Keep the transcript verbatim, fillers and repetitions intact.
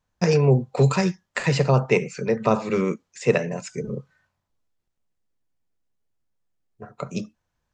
はい、もうごかい会社変わってるんですよね。バブル世代なんですけど。なんか、い、